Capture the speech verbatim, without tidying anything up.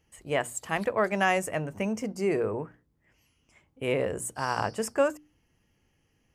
Yes, time to organize, and the thing to do is uh, just go through